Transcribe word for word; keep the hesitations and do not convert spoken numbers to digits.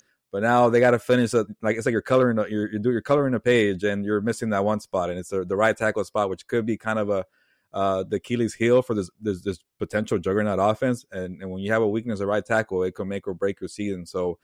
But now they got to finish a, like it's like you're coloring you're you're, you're coloring a page and you're missing that one spot, and it's the, the right tackle spot, which could be kind of a uh, the Achilles heel for this, this this potential juggernaut offense. And and when you have a weakness at right tackle, it can make or break your season. So